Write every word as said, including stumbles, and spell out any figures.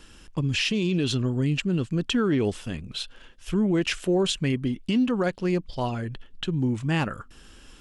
A machine is an arrangement of material things through which force may be indirectly applied to move matter.